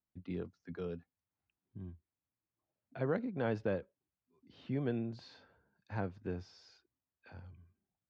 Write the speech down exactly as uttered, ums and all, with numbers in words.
idea of the good. Hmm. I recognize that humans have this um,